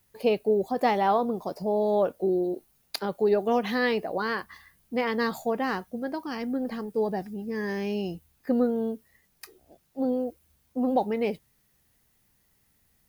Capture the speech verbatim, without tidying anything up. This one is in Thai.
โอเค กูเข้าใจแล้วว่ามึงขอโทษ กู อ่า กูยกโทษให้ แต่ว่าในอนาคตอะ กูไม่ต้องการให้มึงทำตัวแบบนี้ไง คือมึง มึง มึงบอก manage